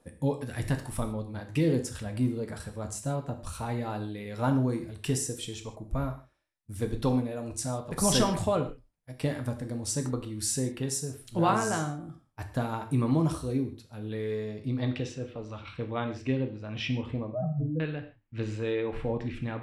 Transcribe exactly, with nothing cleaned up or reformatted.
הייתה תקופה מאוד מאתגרת, צריך להגיד, רגע, חברת סטארט-אפ חיה על runway, על כסף שיש בקופה, ובתור מנהל המוצר, זה כמו שעון חול. כן, ואתה גם עוסק בגיוסי כסף. וואלה. אתה עם המון אחריות, על אם אין כסף אז החברה נסגרת, וזה אנשים הולכים הביתה, וזה הופעות לפני הבא.